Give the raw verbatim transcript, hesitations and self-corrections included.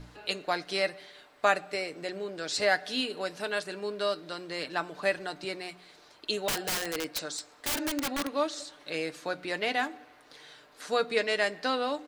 en cualquier parte del mundo, sea aquí o en zonas del mundo donde la mujer no tiene igualdad de derechos. Carmen de Burgos eh, fue pionera, fue pionera en todo.